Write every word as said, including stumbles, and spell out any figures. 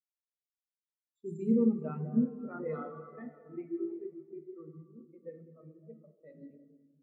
Subirono danni, tra le altre, le tombe di Petrolini e della famiglia Pacelli.